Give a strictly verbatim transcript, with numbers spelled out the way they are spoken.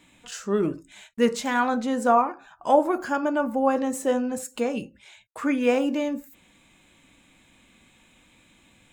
truth. The challenges are overcoming avoidance and escape, creating